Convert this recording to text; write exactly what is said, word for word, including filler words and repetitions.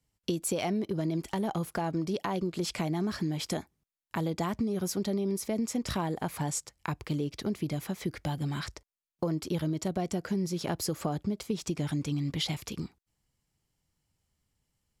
E C M übernimmt alle Aufgaben, die eigentlich keiner machen möchte. Alle Daten Ihres Unternehmens werden zentral erfasst, abgelegt und wieder verfügbar gemacht. Und Ihre Mitarbeiter können sich ab sofort mit wichtigeren Dingen beschäftigen.